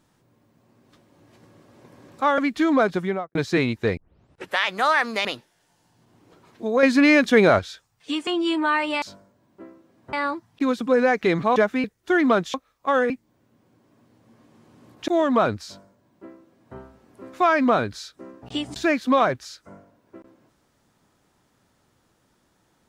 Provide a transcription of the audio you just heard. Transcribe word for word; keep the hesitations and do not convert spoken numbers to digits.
Harvey, two months if you're not going to say anything. But I know I'm naming. Well, why isn't he answering us? You think you Mario? Now? He wants to play that game, huh, Jeffy? Three months, alright. Four months. Five months. He's six months.